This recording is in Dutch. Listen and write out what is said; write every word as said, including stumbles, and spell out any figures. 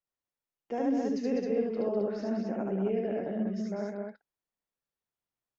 Tijdens de Tweede Wereldoorlog zijn de geallieerden erin geslaagd